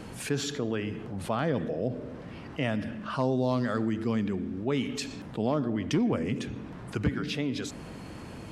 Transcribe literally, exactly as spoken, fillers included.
fiscally viable, and how long are we going to wait? The longer we do wait, the bigger changes.